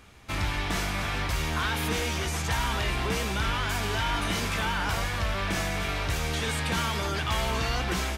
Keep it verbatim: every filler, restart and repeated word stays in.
I fill your stomach with my loving cup. Just come on over.